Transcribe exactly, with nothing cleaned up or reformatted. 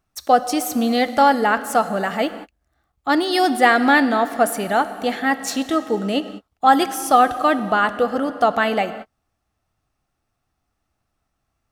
पच्चिस मिनेट त लाग्छ होला है। अनि यो जाममा नफसेर त्यहाँ छिटो पुग्ने अलिक सर्टकट बाटोहरू तपाईँलाई